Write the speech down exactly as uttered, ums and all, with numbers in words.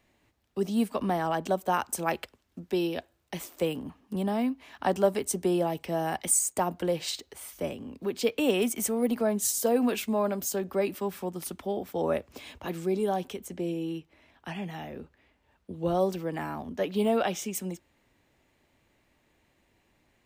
with You've Got Mail, I'd love that to like be a thing, you know? I'd love it to be like a established thing, which it is. It's already growing so much more, and I'm so grateful for all the support for it. But I'd really like it to be, I don't know, world renowned. Like, you know, I see some of these